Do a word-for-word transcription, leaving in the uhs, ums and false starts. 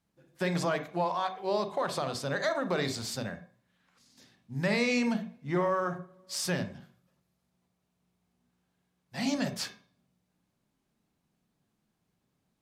Things like, well, I, well, of course I'm a sinner. Everybody's a sinner. Name your sin. Name it.